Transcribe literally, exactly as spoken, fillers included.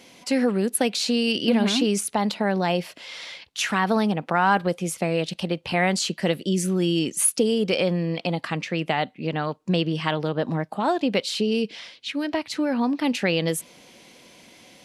to her roots. Like she, you know, mm-hmm. she spent her life traveling and abroad with these very educated parents. She could have easily stayed in in a country that, you know, maybe had a little bit more equality, but she she went back to her home country and is